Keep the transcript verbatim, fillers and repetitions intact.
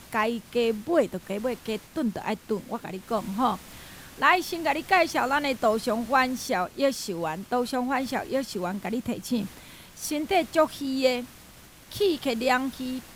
该加买就加买，该炖就爱炖。我甲你讲吼，来先甲你介绍咱的杜松欢小叶寿丸，杜松欢小叶寿丸，甲你提醒，身体足虚的，气血两虚，